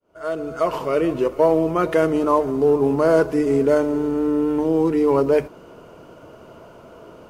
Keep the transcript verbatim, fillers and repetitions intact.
أن أخرج قومك من الظلمات إلى النور وذكر